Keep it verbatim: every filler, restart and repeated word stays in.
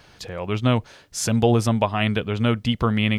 tale. There's no symbolism behind it. There's no deeper meaning.